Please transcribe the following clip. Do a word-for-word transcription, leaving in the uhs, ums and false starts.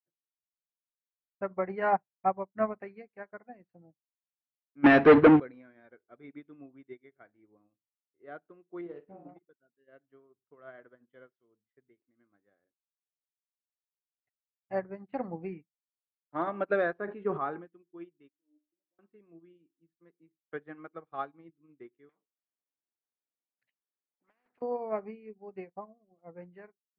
सब बढ़िया। आप अपना बताइए क्या कर रहे हैं इस समय? मैं तो एकदम बढ़िया हूँ यार, अभी भी तो मूवी देख के खाली हुआ हूँ। यार तुम कोई ऐसी हाँ, मूवी बताते यार जो थोड़ा एडवेंचरस हो, जिसे देखने में मजा आए। Adventure movie. हाँ, मतलब ऐसा कि जो हाल में तुम कोई देखी हो, कौन सी मूवी इसमें इस प्रेजेंट मतलब हाल में ही तुम देखे हो? तो अभी वो देखा हूँ, अवेंजर